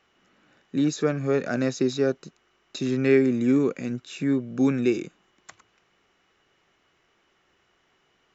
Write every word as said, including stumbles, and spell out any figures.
Lee Seng Huat Anastasia Tjendri Liew and Chew Boon Lay